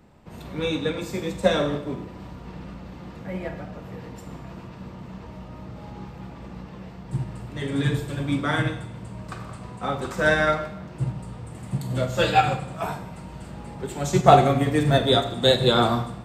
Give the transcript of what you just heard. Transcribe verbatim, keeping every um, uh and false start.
Let me, let me see this tab real quick. Ahí ya para Nigga lips gonna be burning off the tab. I'm gonna say that. Which one? She probably gonna get this maybe off the bat, y'all.